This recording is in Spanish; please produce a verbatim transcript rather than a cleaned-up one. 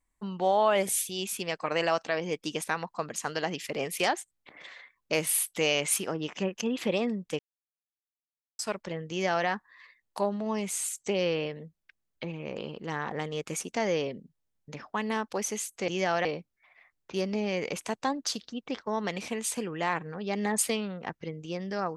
Ball, sí, sí, me acordé la otra vez de ti que estábamos conversando las diferencias. Este, sí, oye, qué, qué diferente. Sorprendida ahora cómo este, eh, la, la nietecita de, de Juana, pues este, ahora eh, tiene, está tan chiquita y cómo maneja el celular, ¿no? Ya nacen aprendiendo a